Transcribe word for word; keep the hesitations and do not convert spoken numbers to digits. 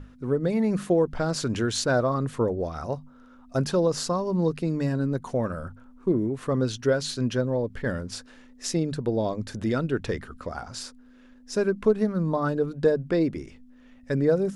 The remaining four passengers sat on for a while, until a solemn-looking man in the corner, who, from his dress and general appearance, seemed to belong to the undertaker class, said it put him in mind of a dead baby, and the other